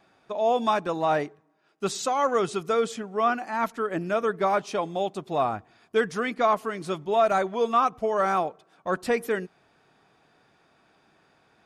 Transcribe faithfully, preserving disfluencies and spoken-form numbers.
all my delight. The sorrows of those who run after another god shall multiply. Their drink offerings of blood I will not pour out, or take their